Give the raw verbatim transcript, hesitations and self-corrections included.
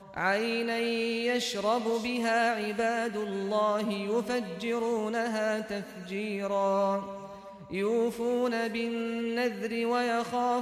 عينا يشرب بها عباد الله يفجرونها تفجيرا يوفون بالنذر ويخافون